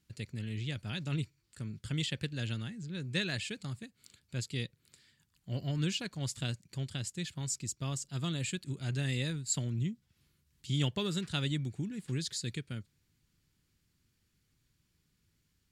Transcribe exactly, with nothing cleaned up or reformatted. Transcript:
la technologie apparaître dans les comme, premiers chapitres de la Genèse, là, dès la chute, en fait, parce que on, on a juste à constra- contraster, je pense, ce qui se passe avant la chute où Adam et Ève sont nus, puis ils n'ont pas besoin de travailler beaucoup, là, il faut juste qu'ils s'occupent un